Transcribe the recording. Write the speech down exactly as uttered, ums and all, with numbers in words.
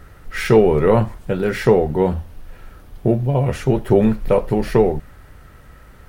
Sjårå eller sjågå. Hun var så tungt at hun sjåg.